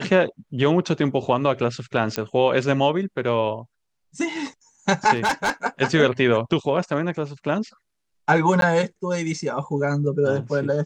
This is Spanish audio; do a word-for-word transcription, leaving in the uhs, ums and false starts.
Es que llevo mucho tiempo jugando a Clash of Clans. El juego es de móvil, pero Sí. sí, es divertido. ¿Tú juegas también a Clash of Clans? Alguna vez estuve viciado jugando, pero Ah, después sí. lo he